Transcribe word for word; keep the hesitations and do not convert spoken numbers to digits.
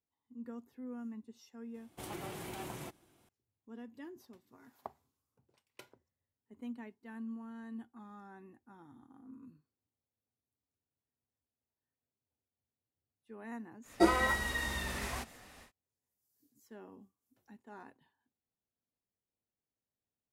and go through them and just show you what I've done so far. I think I've done one on um, Joanna's. So I thought